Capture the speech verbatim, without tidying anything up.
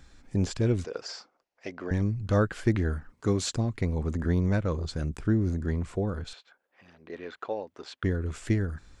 Instead of this, a grim, dark figure goes stalking over the green meadows and through the green forest, and it is called the Spirit of Fear.